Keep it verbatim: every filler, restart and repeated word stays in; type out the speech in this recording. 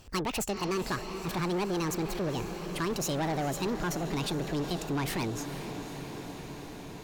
I breakfasted at nine o'clock after having read the announcement through again, trying to see whether there was any possible connection between it and my friends.